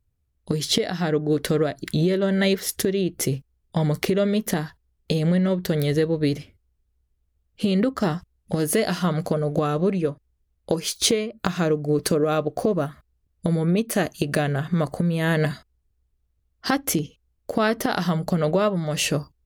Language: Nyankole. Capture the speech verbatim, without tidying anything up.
ohikye aha ruguuto rwa Yellowknife Street omu kilomita emwe n'obutonyeze bubiri. Hinduka oze aha mukono gwa buryo ohikye aha ruguuto rwa Bukoba omu mita igana makumi ana. Hati kwata aha mukono gwa bumosho